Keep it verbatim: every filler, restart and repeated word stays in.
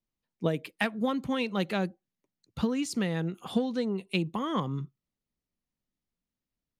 Like at one point, like a policeman holding a bomb